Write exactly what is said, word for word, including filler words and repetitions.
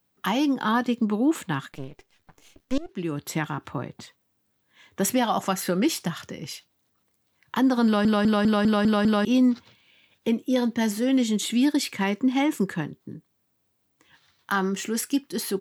eigenartigen Beruf nachgeht. Bibliotherapeut. Das wäre auch was für mich, dachte ich. Anderen Leuten, Leuten, Leuten, Leuten, Leuten, Leuten, Leuten, ihnen in ihren persönlichen Schwierigkeiten helfen könnten. Am Schluss gibt es so